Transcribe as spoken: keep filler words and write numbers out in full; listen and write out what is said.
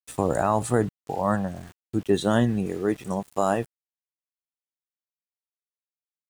for Alfred Borner, who designed the original five